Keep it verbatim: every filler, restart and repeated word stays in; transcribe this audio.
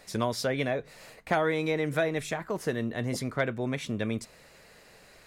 And also, you know, carrying in in vain of Shackleton and, and his incredible mission. I mean,